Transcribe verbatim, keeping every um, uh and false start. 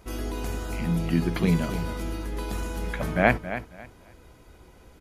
and do the cleanup. Come back, back, back.